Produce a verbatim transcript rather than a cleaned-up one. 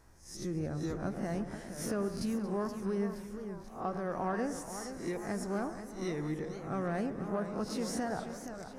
Studio. Okay. So do you work with other artists yep. as well? Yeah, we do. All right. What, what's your setup?